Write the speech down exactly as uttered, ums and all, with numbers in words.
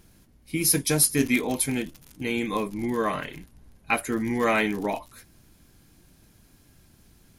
He suggested the alternate name of Moorine, after Moorine Rock.